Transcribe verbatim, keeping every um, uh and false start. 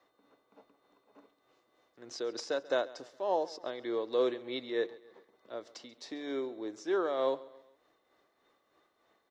And so to set that to false, I'm going to do a load immediate of T two with zero.